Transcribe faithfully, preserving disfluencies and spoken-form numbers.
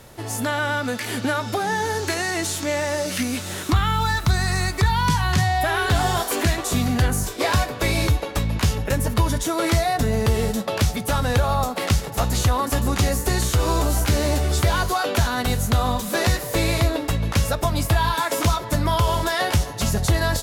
Znamy na błędy, śmiechy, małe wygrane. Ta noc kręci nas jak beat. Ręce w górze czujemy. Witamy rok dwa tysiące dwudziesty szósty. Światła, taniec, nowy film. Zapomnij strach, złap ten moment. Dziś zaczyna się